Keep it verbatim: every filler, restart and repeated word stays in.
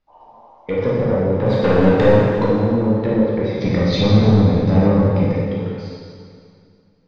Estas herramientas permiten comúnmente la especificación fundamental en arquitecturas.